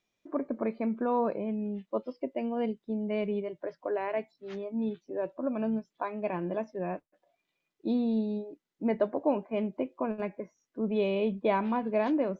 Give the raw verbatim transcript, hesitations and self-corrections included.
porque por ejemplo en fotos que tengo del kinder y del preescolar aquí en mi ciudad, por lo menos no es tan grande la ciudad, y me topo con gente con la que estudié ya más grande, o